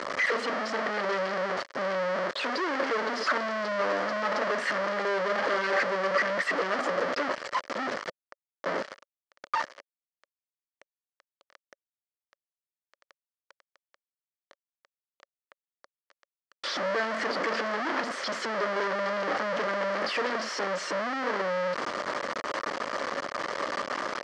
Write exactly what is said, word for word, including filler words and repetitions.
Ça, c'est pour ça qu'on avait surtout avec tout ce qu'on entend récemment, les vampires, les vampires, et cetera. Ça va bien. Ben, c'est tout à fait normal parce qu'ils sont dans le environnement naturel, c'est nous.